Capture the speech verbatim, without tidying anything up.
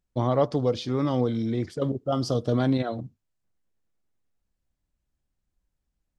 مهاراته برشلونة واللي يكسبوا خمسة وثمانية و...